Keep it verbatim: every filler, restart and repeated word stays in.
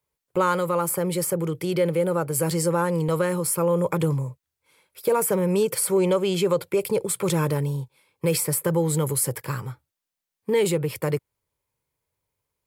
Plánovala jsem, že se budu týden věnovat zařizování nového salonu a domu. Chtěla jsem mít svůj nový život pěkně uspořádaný, než se s tebou znovu setkám. Ne, že bych tady